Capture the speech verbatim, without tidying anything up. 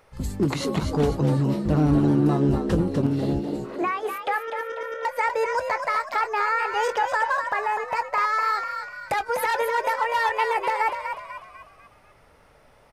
Gusto ko umutang mangkamkam mo. Nice kam, sabi mo tataka na, di ka pa palang tatak. Tapos sabi mo na ko lang na nadagat.